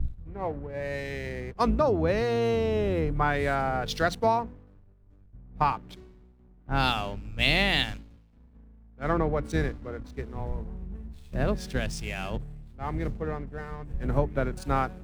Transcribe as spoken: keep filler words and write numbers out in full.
No way. Oh, no way. My uh, stress ball popped. Oh, man. I don't know what's in it, but it's getting all over. That'll stress you out. Now I'm going to put it on the ground and hope that it's not